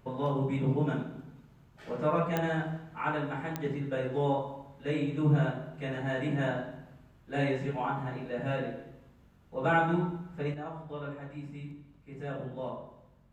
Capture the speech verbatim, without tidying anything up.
الله بالغمم وتركنا على المحجة البيضاء ليلها كنهارها لا يزيغ عنها إلا هالك. وبعد، فإن أفضل الحديث كتاب الله